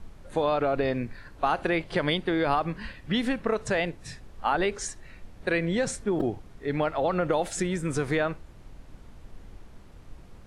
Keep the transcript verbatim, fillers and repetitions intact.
vor den Patrick am Interview haben. Wie viel Prozent, Alex, trainierst du immer On- und Off-Season, sofern